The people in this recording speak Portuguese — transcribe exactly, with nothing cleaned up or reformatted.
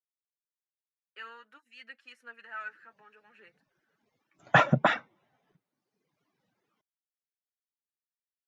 Eu duvido que isso na vida real vai ficar bom de algum jeito.